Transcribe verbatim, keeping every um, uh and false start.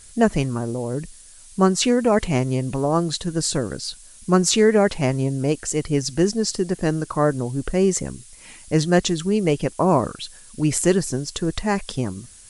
"Nothing, my lord. Monsieur d'Artagnan belongs to the service. Monsieur d'Artagnan makes it his business to defend the cardinal who pays him, as much as we make it ours, we citizens, to attack him.